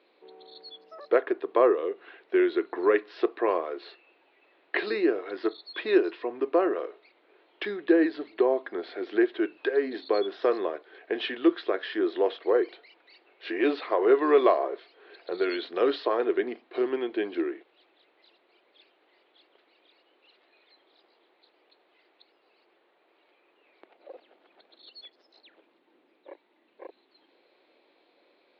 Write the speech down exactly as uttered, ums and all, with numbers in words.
Back at the burrow, there is a great surprise. Cleo has appeared from the burrow. Two days of darkness has left her dazed by the sunlight, and she looks like she has lost weight. She is, however, alive, and there is no sign of any permanent injury.